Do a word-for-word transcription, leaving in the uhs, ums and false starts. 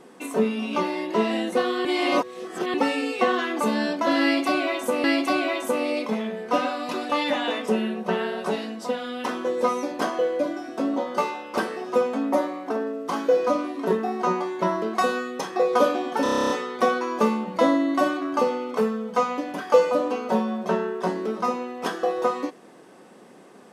Sweet as honey, in the arms of my dear, my dear Savior, though there are ten thousand charms.